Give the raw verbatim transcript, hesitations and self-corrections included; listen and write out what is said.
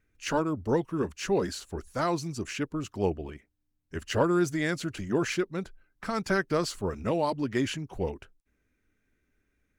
Charter broker of choice for thousands of shippers globally. If Charter is the answer to your shipment, contact us for a no-obligation quote.